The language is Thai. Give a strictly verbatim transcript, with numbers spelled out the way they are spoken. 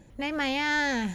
ได้ไหมอ่ะ